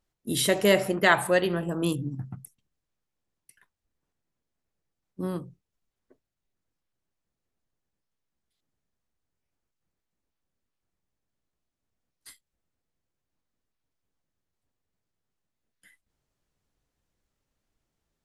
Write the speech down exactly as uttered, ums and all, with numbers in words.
y ya queda gente afuera y no es lo mismo. Mm,